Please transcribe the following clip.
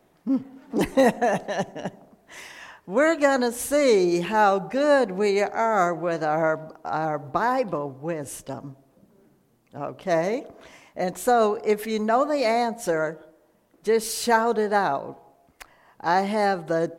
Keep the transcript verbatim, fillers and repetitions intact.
We're going to see how good we are with our, our Bible wisdom, okay? And so if you know the answer, just shout it out. I have the